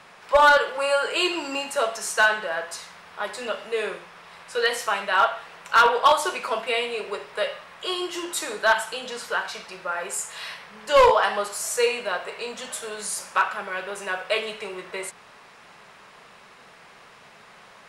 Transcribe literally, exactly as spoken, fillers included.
But will it meet up to standard? I do not know. So let's find out. I will also be comparing it with the Angel two, that's Angel's flagship device. Though I must say that the Angel two's back camera doesn't have anything with this.